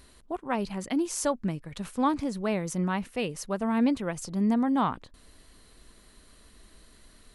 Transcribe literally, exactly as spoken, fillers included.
What right has any soap-maker to flaunt his wares in my face, whether I'm interested in them or not?